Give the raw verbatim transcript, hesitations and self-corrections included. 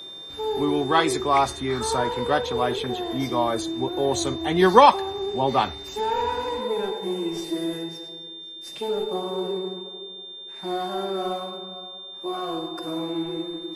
We will raise a glass to you and say congratulations, you guys were awesome and you rock. Well done. Welcome.